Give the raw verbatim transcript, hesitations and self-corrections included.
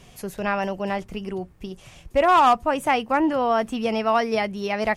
suonavano con altri gruppi, però poi sai, quando ti viene voglia di avere a